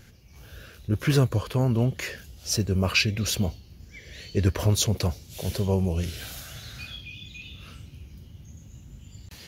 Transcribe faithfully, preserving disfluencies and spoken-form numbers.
Le plus important donc, c'est de marcher doucement et de prendre son temps quand on va mourir.